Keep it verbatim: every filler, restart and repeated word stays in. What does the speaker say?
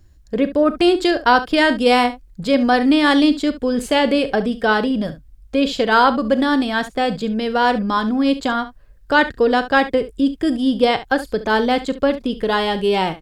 रिपोर्टें च आखेआ गेआ ऐ जे मरने आह्‌लें च पुलसै दे अधिकारी न ते शराब बनाने आस्तै जिम्मेवार माह्नुएं चा घट्ट कोला घट्ट इक गी गै अस्पतालै च भर्ती कराया गेआ ऐ।